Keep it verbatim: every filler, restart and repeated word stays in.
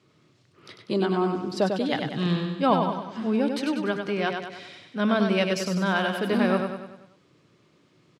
innan man söker hjälp. Mm. Ja, och jag tror att det är att när man lever så nära, för det har jag